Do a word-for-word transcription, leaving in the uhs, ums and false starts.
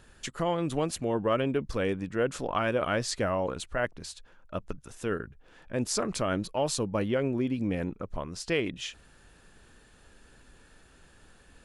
Cuchulains once more brought into play the dreadful eye to eye scowl as practiced, up at the Third, and sometimes also by young leading men upon the stage.